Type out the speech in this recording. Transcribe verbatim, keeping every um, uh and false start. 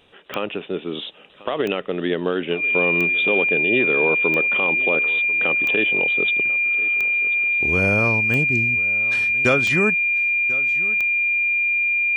consciousness is probably not going to be emergent from silicon either, or from a complex computational system. Well, maybe. Does your does your